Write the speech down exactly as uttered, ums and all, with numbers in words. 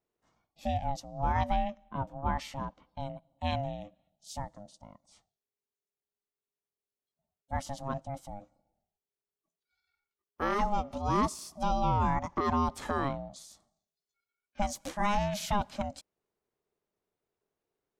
He is worthy of worship in any circumstance. Verses one through three. I will bless the Lord at all times. His praise shall continue.